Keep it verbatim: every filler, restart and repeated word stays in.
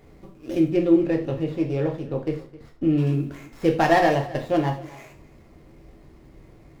entiendo un retroceso ideológico, que es mmm, separar a las personas